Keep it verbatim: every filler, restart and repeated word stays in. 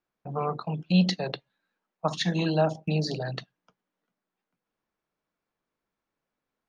were completed after he left New Zealand.